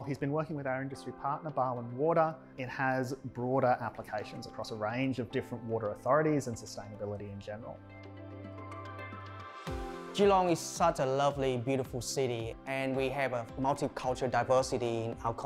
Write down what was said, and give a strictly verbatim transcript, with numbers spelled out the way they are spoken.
He's been working with our industry partner, Barwon Water. It has broader applications across a range of different water authorities and sustainability in general. Geelong is such a lovely, beautiful city, and we have a multicultural diversity in our